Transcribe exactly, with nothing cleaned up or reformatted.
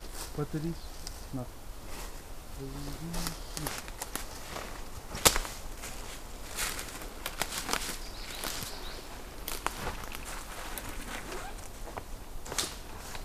Batteries? No.